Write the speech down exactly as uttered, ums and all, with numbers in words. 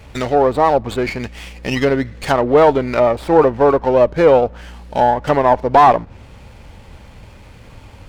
in the horizontal position, and you're going to be kind of welding uh, sort of vertical uphill uh, coming off the bottom.